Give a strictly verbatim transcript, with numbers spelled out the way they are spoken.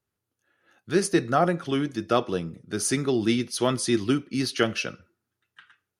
This did not include the doubling the single lead Swansea Loop East junction.